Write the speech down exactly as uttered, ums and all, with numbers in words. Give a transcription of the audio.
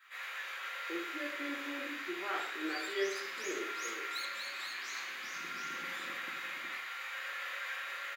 Efie tuntun bi si hɔ a nnadeɛ sisi ne nkyɛn.